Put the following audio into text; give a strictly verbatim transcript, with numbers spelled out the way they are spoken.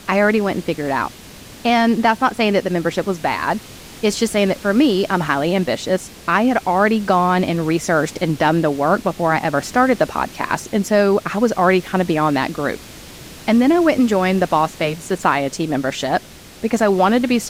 I already went and figured it out. And that's not saying that the membership was bad. It's just saying that for me, I'm highly ambitious. I had already gone and researched and done the work before I ever started the podcast. And so I was already kind of beyond that group. And then I went and joined the Boss Babe Society membership because I wanted to be